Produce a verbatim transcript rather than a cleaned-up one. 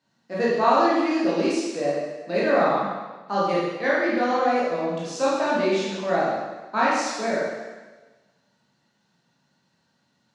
If it bothers you the least bit, later on, I'll give every dollar I own to some foundation or other. I swear it.